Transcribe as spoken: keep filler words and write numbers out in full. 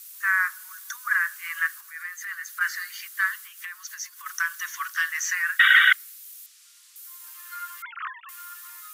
la cultura en la convivencia del espacio digital y creemos que es importante fortalecer